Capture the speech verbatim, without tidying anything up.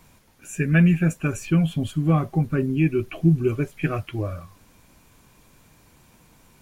Ces manifestations sont souvent accompagnées de troubles respiratoires.